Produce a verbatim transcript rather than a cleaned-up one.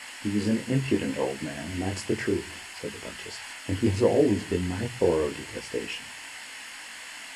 He's an impudent old man, and that's the truth, said the Duchess, and he has always been my thorough detestation.